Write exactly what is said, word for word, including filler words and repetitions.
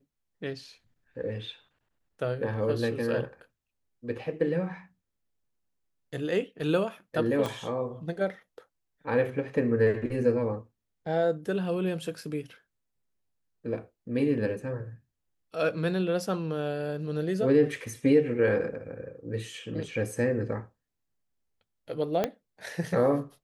ايش؟ ايش؟ طيب هقول خش لك بسؤال. انا. بتحب اللوح؟ الايه اللوح؟ طب اللوح خش اه. نجرب. عارف لوحة الموناليزا طبعا. اديلها ويليام شكسبير. لا، مين اللي رسمها؟ أه، من اللي رسم آه، الموناليزا؟ ويليام شكسبير آه، مش م- مش رسام صح؟ والله. اه.